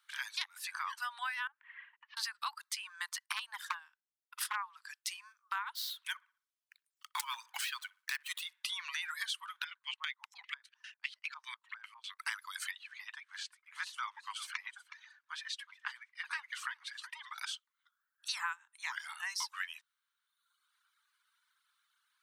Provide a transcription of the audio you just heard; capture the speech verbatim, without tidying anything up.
Ja, dat vind ik ook wel mooi aan. Het is natuurlijk ook het team met de enige vrouwelijke teambaas. Ja. Alhoewel officieel natuurlijk deputy teamleader is, wordt ook daar volgens mij ook compleet. Weet je, ik had het compleet, was het eigenlijk al een vreemdje vergeten. Ik wist, ik wist het wel, maar ik was het vergeten. Maar ze is natuurlijk eigenlijk, eigenlijk is Frank nog steeds de teambaas. Ja, ja. Maar ja, hij is... ook weer niet.